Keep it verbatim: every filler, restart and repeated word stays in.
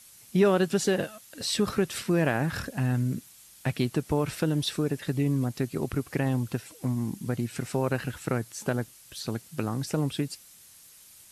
Ja, dit was 'n so groot voorreg. Um, ek het 'n paar films voor dit gedoen, maar toe ek die oproep kry om te om by die vervaardiger gevra het, stel ek sal ek belangstel om so iets